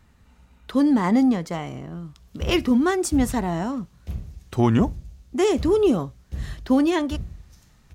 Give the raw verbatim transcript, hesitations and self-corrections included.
돈 많은 여자예요. 매일 돈 만지며 살아요. 돈이요? 네, 돈이요. 돈이 한 게